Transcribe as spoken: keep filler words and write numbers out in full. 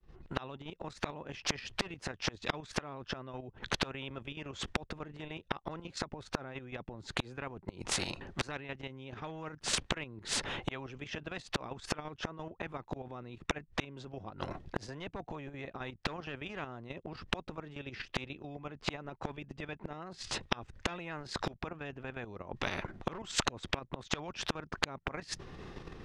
Na lodi ostalo ešte štyridsaťšesť Austrálčanov, ktorým vírus potvrdili a o nich sa postarajú japonskí zdravotníci. V zariadení Howard Springs je už vyše dvesto Austrálčanov evakuovaných predtým z Wuhanu. Znepokojuje aj to, že v Iráne už potvrdili štyri úmrtia na covid devätnásť a v Taliansku prvé dve v Európe. Rusko s platnosťou od štvrtka prestalo